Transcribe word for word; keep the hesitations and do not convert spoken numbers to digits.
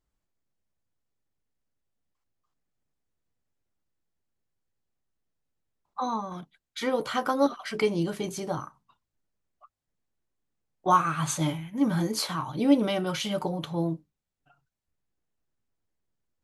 哦，只有他刚刚好是给你一个飞机的。哇塞，那你们很巧，因为你们也没有事先沟通。